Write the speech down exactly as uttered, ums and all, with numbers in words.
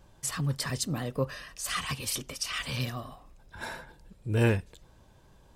사무처 하지 말고 살아계실 때 잘해요. 네.